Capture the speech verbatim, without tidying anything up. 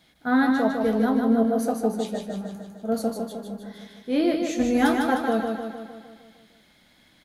Ancha olib kelgan, buni rosa ko'p ishlataman. Rosa ko'p. E, shuni ham hatto